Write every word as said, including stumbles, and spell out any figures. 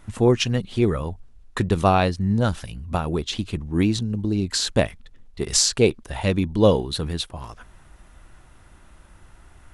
unfortunate hero could devise nothing by which he could reasonably expect to escape the heavy blows of his father.